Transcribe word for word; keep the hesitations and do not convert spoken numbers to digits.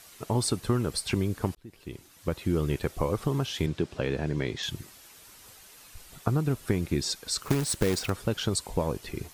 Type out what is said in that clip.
Also turn off streaming completely, but you will need a powerful machine to play the animation. Another thing is screen space reflections quality.